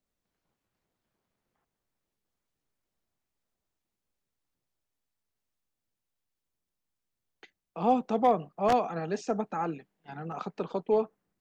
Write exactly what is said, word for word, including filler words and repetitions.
اه طبعا، اه انا لسه بتعلم، يعني انا اخدت الخطوه